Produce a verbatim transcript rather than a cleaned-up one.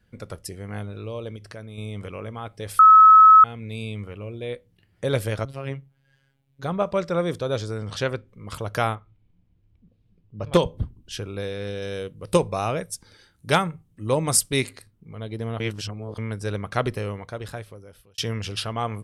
את התקציבים האלה לא למתקנים ולא למעטף מאמנים ולא לאלף ואחד דברים. גם בהפועל תל אביב, אתה יודע שזה נחשבת מחלקה בטופ של, בטופ בארץ, גם לא מספיק, בוא נגיד אם אנחנו ושמורים את זה למכבי תל אביב, מכבי חיפה, זה הפרשים של שמם